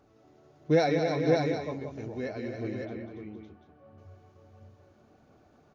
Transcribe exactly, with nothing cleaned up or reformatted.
Where are you? Where are you coming from? Where are you going to?